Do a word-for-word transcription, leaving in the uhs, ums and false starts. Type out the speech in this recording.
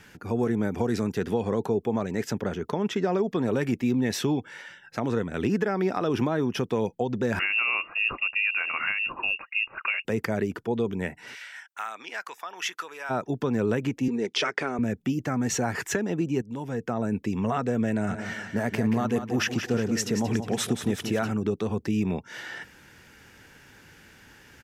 hovoríme v horizonte dvoch rokov, pomaly nechcem povedať, že končiť, ale úplne legitímne sú samozrejme lídrami, ale už majú čo to odbeha. Pekarík, podobne. A my ako fanúšikovia úplne legitímne čakáme, pýtame sa, chceme vidieť nové talenty, mladé mená, nejaké, nejaké mladé pušky, pušky, ktoré by ste mohli postupne vtiahnuť do toho tímu.